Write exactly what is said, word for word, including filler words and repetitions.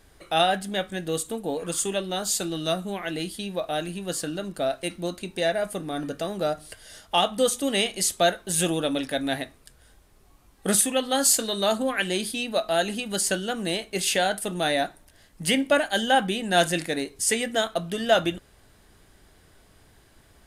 आज मैं अपने दोस्तों को रसूलुल्लाह सल्लल्लाहु अलैहि व आलिहि वसल्लम का एक बहुत ही प्यारा फरमान बताऊंगा। आप दोस्तों ने इस पर ज़रूर अमल करना है। रसूलुल्लाह सल्लल्लाहु अलैहि व आलिहि वसल्लम ने इरशाद फरमाया, जिन पर अल्लाह भी नाजिल करे। सैयदना अब्दुल्ला बिन